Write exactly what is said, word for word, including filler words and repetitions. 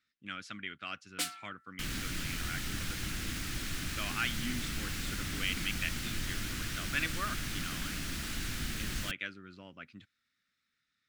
you know, as somebody with autism, it's harder for me to socially interact with other people. So I use sports as sort of a way to make that easier for myself, and it works, you know. And it's like as a result, I can